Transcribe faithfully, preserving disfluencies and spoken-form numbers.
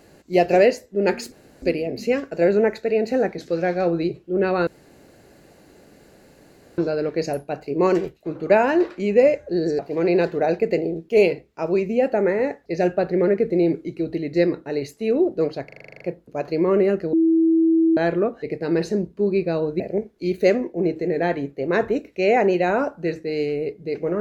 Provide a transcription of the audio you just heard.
i a través d'una experiència, a través d'una experiència en la que es podrà gaudir d'una banda de lo que és el patrimoni cultural i del patrimoni natural que tenim, que avui dia també és el patrimoni que tenim i que utilitzem a l'estiu, doncs aquest patrimoni el que volem que també se'n pugui gaudir i fem un itinerari temàtic que anirà des de, de bueno,